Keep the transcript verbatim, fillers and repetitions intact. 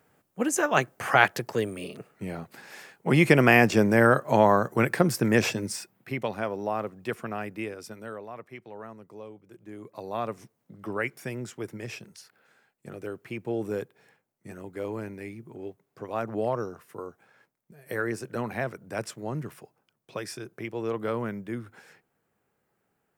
What does that like practically mean? Yeah. Well, you can imagine there are, when it comes to missions, people have a lot of different ideas, and there are a lot of people around the globe that do a lot of great things with missions. You know, there are people that, you know, go and they will provide water for areas that don't have it. That's wonderful. Places, people that'll go and do